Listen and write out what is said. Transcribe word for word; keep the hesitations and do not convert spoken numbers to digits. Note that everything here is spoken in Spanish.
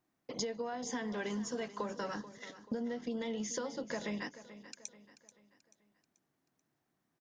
Llegó al San Lorenzo de Córdoba, donde finalizó su carrera.